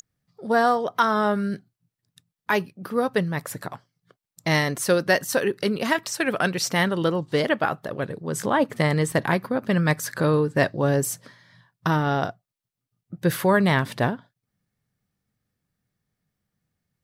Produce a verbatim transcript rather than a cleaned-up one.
Well, um, I grew up in Mexico. And so that sort of, and you have to sort of understand a little bit about that, what it was like then, is that I grew up in a Mexico that was uh, before NAFTA.